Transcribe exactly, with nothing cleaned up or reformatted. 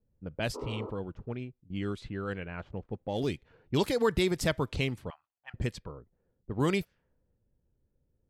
and the best team for over twenty years here in the National Football League. You look at where David Tepper came from in Pittsburgh. The Rooney